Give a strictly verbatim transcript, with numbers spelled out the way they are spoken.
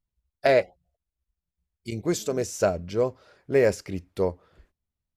E in questo messaggio lei ha scritto: